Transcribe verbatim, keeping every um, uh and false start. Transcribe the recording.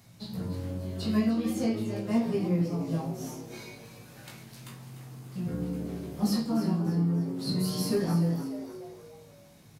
Tu me nourrissais avec ces merveilleuses ambiances. En ce temps-là, ceci, cela,